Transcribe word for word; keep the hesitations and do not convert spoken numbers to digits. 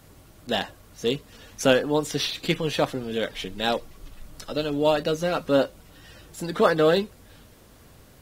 There, see? So it wants to sh keep on shuffling the direction. Now, I don't know why it does that, but it's quite annoying.